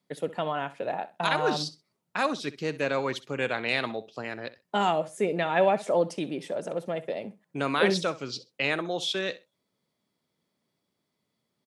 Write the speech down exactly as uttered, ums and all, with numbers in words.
would come on after that. Um, I was I was a kid that always put it on Animal Planet. Oh, see, no, I watched old T V shows. That was my thing. No, my was, stuff is Animal Shit.